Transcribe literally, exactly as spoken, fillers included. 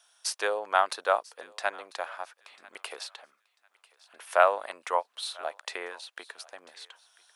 still mounted up, intending to have me kissed him, and fell in drops like tears because they missed.